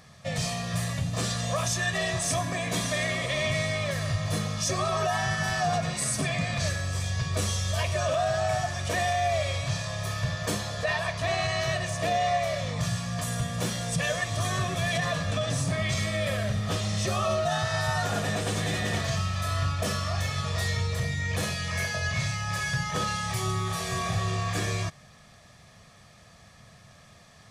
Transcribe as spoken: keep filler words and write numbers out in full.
Rushing in so many fear. True love is sweet, like a hurricane that I can't escape, tearing through the atmosphere. True love is sweet.